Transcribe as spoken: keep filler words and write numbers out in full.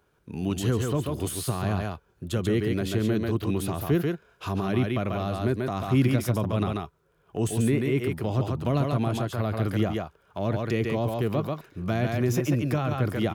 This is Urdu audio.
مجھے اس وقت غصہ آیا جب ایک نشے میں دھت مسافر ہماری پرواز میں تاخیر کا سبب بنا۔ اس نے ایک بہت بڑا تماشا کھڑا کر دیا اور ٹیک آف کے وقت بیٹھنے سے انکار کر دیا۔